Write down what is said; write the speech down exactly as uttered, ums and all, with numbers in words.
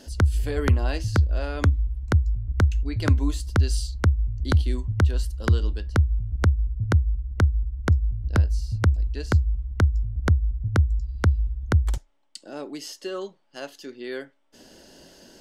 That's very nice. Um, we can boost this E Q just a little bit. That's like this. Uh, we still have to hear